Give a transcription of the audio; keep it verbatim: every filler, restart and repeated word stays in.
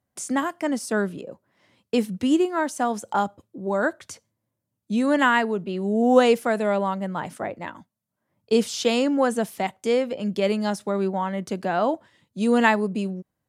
It's not going to serve you. If beating ourselves up worked, you and I would be way further along in life right now. If shame was effective in getting us where we wanted to go, you and I would be